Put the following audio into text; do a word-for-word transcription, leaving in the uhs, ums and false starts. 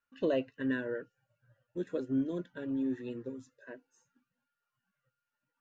looked like an Arab, which was not unusual in those parts.